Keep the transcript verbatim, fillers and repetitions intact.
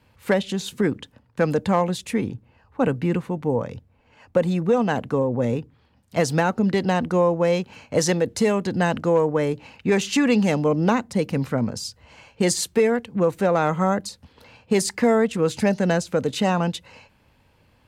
freshest fruit from the tallest tree. What a beautiful boy. But he will not go away. As Malcolm did not go away, as Emmett Till did not go away, your shooting him will not take him from us. His spirit will fill our hearts. His courage will strengthen us for the challenge.